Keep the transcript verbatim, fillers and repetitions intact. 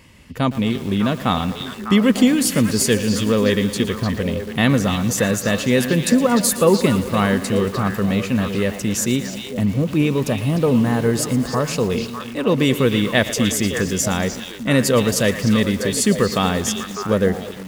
company, Lina Khan, be recused from decisions relating to the company. Amazon says that she has been too outspoken prior to her confirmation at the F T C and won't be able to handle matters impartially. It'll be for the F T C to decide and its oversight committee to supervise whether